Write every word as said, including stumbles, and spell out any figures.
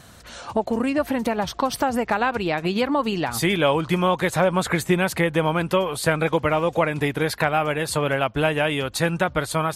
Ocurrido frente a las costas de Calabria. Guillermo Vila. Sí, lo último que sabemos, Cristina, es que de momento se han recuperado cuarenta y tres cadáveres sobre la playa y ochenta personas